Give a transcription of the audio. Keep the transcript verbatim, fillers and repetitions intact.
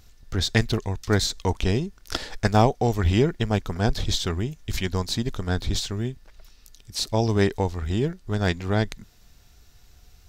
press enter or press OK. And now over here in my command history, if you don't see the command history, it's all the way over here. When I drag